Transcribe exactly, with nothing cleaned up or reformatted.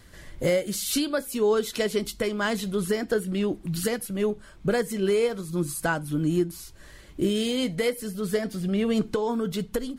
É, estima-se hoje que a gente tem mais de duzentos mil brasileiros nos Estados Unidos, e desses duzentos mil, em torno de trinta